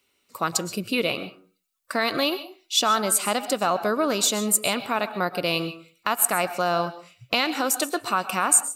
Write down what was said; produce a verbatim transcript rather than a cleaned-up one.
quantum computing. Currently, Sean is head of developer relations and product marketing at Skyflow and host of the podcast,